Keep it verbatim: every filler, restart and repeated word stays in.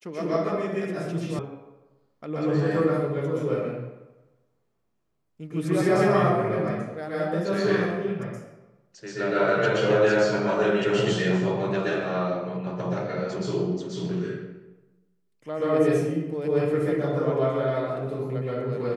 Coba kami atas siswa a los maestros de la Venezuela. Inclusive hace más realmente sí, la verdad que ya son más de mil ochocientos cuando ya no ataca su su su claro que sí, puedes perfectamente robar la autonomía que puede.